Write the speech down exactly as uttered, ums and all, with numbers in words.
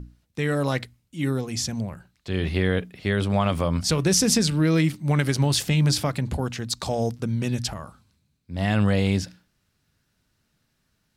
They are like eerily similar. Dude, here, here's one of them. So this is his really, one of his most famous fucking portraits called The Minotaur. Man Ray's